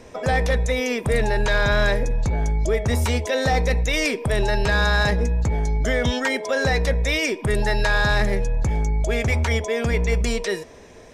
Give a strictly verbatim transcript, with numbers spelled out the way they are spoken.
Like a thief in the night, with the seeker like a thief in the night, Grim Reaper like a thief in the night. We be creeping with the beaters.